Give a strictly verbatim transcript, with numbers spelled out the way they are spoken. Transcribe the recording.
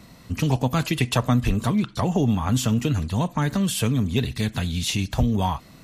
中國國家主席習近平九月九號晚上進行咗拜登上任以嚟嘅第二次通話。